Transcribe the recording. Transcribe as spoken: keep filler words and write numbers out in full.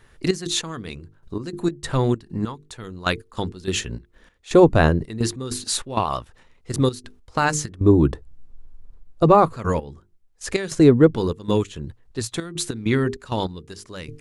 It is a charming, liquid-toned, nocturne-like composition. Chopin in his most suave, his most placid mood. A barcarolle, scarcely a ripple of emotion, disturbs the mirrored calm of this lake.